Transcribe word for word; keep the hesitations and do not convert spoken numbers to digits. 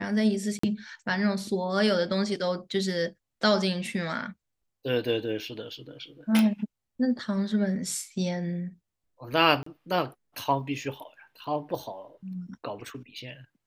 然后再一次性把那种所有的东西都就是倒进去嘛。对对对，是的，是的，是的。嗯，那汤是不是很鲜？哦那那汤必须好呀，汤不好搞不出米线。